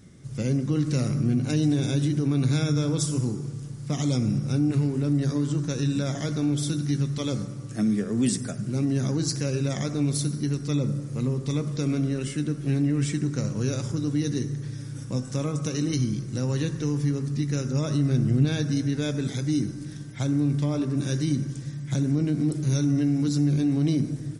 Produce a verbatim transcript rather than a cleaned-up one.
فإن قلت من أين أجد من هذا وصفه فاعلم أنه لم يعوزك إلا عدم الصدق في الطلب لم يعوزك لم يعوزك إلى عدم الصدق في الطلب. فلو طلبت من يرشدك من يرشدك ويأخذ بيدك واضطررت إليه لوجدته في وقتك غائما ينادي بباب الحبيب هل من طالب أديب هل من, هل من مزمع منيب